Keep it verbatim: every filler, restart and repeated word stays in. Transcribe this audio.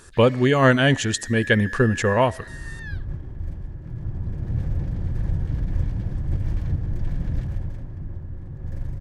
But we aren't anxious to make any premature offer.